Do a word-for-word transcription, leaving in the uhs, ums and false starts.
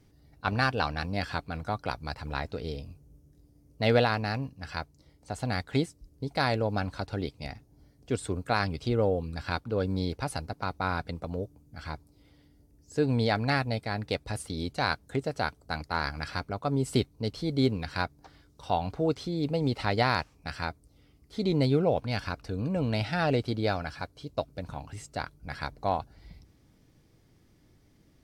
อำนาจเหล่านั้นเนี่ยครับมันก็กลับมาทำร้ายตัวเองในเวลานั้นนะครับศาสนาคริสต์นิกายโรมันคาทอลิกเนี่ยจุดศูนย์กลางอยู่ที่โรมนะครับโดยมีพระสันตะปาปาเป็นประมุขนะครับซึ่งมีอำนาจในการเก็บภาษีจากคริสตจักรต่างๆนะครับแล้วก็มีสิทธิ์ในที่ดินนะครับของผู้ที่ไม่มีทายาทนะครับที่ดินในยุโรปเนี่ยครับถึงหนึ่งในห้าเลยทีเดียวนะครับที่ตกเป็นของคริสตจักรนะครับก็